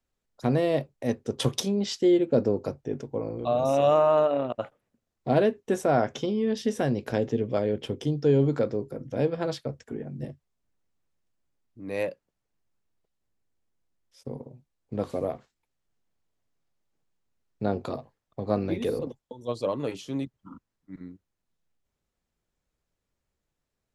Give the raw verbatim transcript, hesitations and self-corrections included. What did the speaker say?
金、えっと、貯金しているかどうかっていうところの部分さ。ああ、あれってさ、金融資産に変えてる場合を貯金と呼ぶかどうか、だいぶ話変わってくるやんね。ね。そう。だから、なんか、わかんないけど。イギリスと換算したらあんな一瞬でいく。うん。